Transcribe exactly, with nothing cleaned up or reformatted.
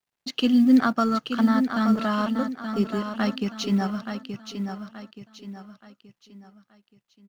Келиндин абалы канааттандырарлык, — деди Айгерчинова.